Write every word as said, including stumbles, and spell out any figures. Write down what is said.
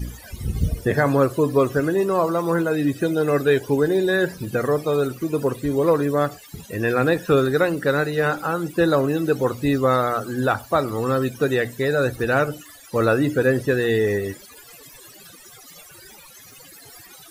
Dejamos el fútbol femenino, hablamos en la división de honor de juveniles, derrota del Club Deportivo La Oliva en el anexo del Gran Canaria ante la Unión Deportiva Las Palmas, una victoria que era de esperar por la diferencia de